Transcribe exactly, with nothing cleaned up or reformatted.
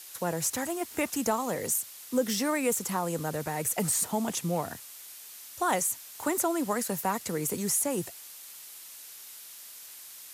sweater starting at fifty dollars, luxurious Italian leather bags, and so much more. Plus, Quince only works with factories that use safe,